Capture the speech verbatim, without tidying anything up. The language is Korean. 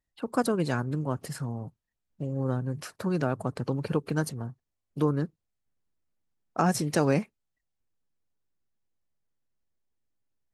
효과적이지 않는 것 같아서, 오, 나는 두통이 나을 것 같아. 너무 괴롭긴 하지만. 너는? 아, 진짜 왜?